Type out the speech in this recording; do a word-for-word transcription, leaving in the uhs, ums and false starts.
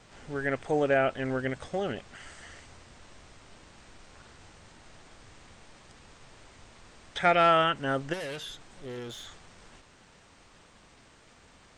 we're going to pull it out and we're going to clone it. Ta-da! Now this is